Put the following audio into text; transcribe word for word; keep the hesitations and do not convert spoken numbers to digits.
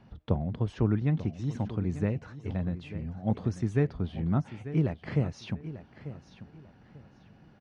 Tendre sur le lien qui existe entre les êtres et la nature, entre ces êtres humains et la création.